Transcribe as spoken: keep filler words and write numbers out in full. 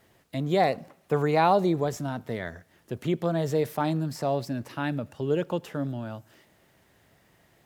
And yet, the reality was not there. The people in Isaiah find themselves in a time of political turmoil,